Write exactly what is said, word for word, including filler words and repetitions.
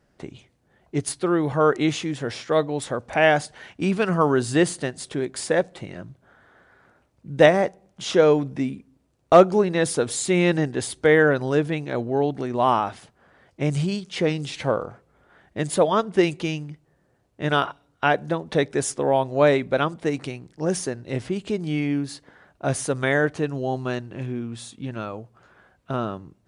It's through her issues, her struggles, her past, even her resistance to accept Him, that showed the ugliness of sin and despair and living a worldly life. And He changed her. And so I'm thinking, and I, I don't take this the wrong way, but I'm thinking, listen, if He can use a Samaritan woman who's, you know, um,